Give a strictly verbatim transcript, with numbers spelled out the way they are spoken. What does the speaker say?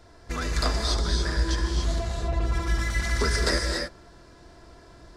I also imagine with